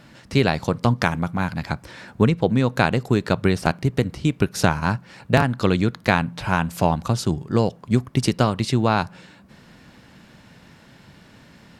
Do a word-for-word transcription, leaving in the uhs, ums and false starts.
ที่หลายคนต้องการมากๆนะครับวันนี้ผมมีโอกาสได้คุยกับบริษัทที่เป็นที่ปรึกษาด้านกลยุทธ์การ transform เข้าสู่โลกยุคดิจิทัลที่ชื่อว่า